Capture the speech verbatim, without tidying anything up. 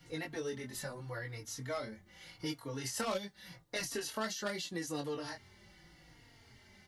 inability to tell him where he needs to go. Equally so, Esther's frustration is levelled at